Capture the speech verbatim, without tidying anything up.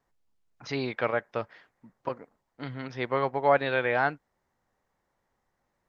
Sí, correcto. Poco- ujú, sí, poco a poco van a ir agregando.